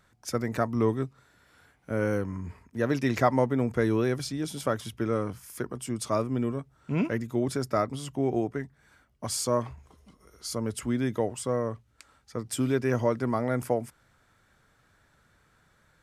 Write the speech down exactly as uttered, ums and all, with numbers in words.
så er den kamp lukket. Øhm, jeg vil dele kampen op i nogle perioder. Jeg vil sige, jeg synes faktisk, vi spiller femogtyve til tredive minutter. Mm. Rigtig gode til at starte, men så scorer A A B. Og så, som jeg tweetede i går, så, så er det tydeligt, at det her hold, det mangler en form